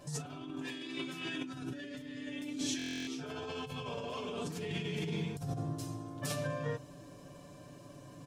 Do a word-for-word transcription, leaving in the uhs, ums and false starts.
Something in the things she shows me.